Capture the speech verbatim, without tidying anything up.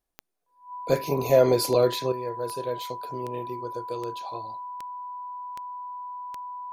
Beckingham is largely a residential community with a village hall.